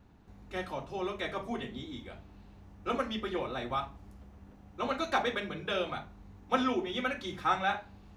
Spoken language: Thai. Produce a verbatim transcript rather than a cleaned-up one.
แกขอโทษแล้วแกก็พูดอย่างนี้อีกอะแล้วมันมีประโยชน์อะไรวะแล้วมันก็กลับไปเป็นเหมือนเดิมอะมันหลูบอย่างนี้มาตั้งกี่ครั้งแล้ว